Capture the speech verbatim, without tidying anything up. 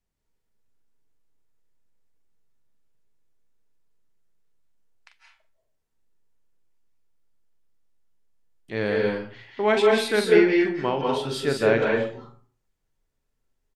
É, eu acho Eu que acho isso que é isso é meio que meio o que o mal da mal da sociedade, né? sociedade, por